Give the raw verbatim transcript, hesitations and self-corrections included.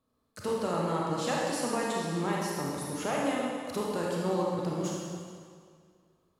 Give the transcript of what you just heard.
Кто-то на площадке собачьей занимается там послушанием, кто-то кинолог, потому что